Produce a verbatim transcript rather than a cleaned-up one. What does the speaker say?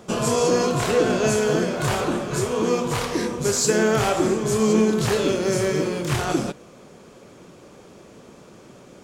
مسابوك